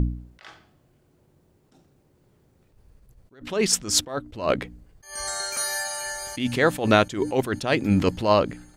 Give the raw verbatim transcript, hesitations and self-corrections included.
Replace the spark plug. Be careful not to over-tighten the plug.